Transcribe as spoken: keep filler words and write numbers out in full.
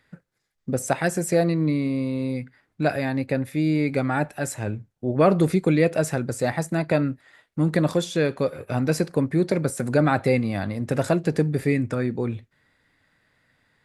بس حاسس يعني اني لا، يعني كان في جامعات اسهل وبرضه في كليات اسهل، بس يعني حاسس ان أنا كان ممكن اخش ك- هندسة كمبيوتر بس في جامعة تاني. يعني انت دخلت طب فين؟ طيب قولي.